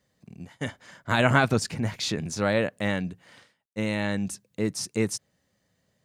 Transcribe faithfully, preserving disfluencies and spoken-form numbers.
I don't have those connections, right? And and it's it's